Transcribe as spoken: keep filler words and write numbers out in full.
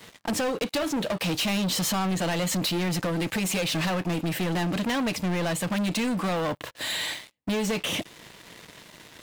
And so it doesn't, okay, change the songs that I listened to years ago and the appreciation of how it made me feel then, but it now makes me realise that when you do grow up, music